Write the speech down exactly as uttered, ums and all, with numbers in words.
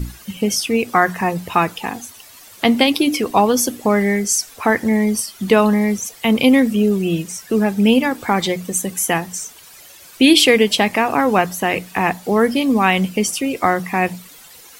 a History Archive podcast. And thank you to all the supporters, partners, donors, and interviewees who have made our project a success. Be sure to check out our website at oregon wine history archive